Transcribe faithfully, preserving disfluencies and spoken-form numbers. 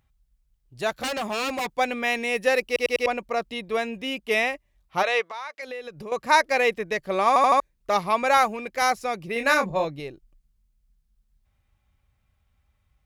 जखन हम अपन मैनेजरकेँ अपन प्रतिद्वन्द्वीकेँ हरयबाक लेल धोखा करैत देखलहुँ तऽ हमरा हुनकासँ घृणा भऽ गेल।